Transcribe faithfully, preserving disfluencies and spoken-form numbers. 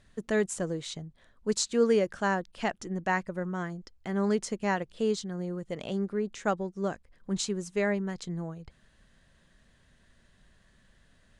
The third solution, which Julia Cloud kept in the back of her mind, and only took out occasionally with an angry, troubled look when she was very much annoyed.